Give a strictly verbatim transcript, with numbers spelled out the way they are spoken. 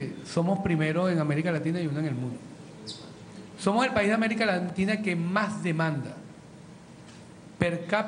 Somos primero en América Latina y uno en el mundo. Somos el país de América Latina que más demanda per cápita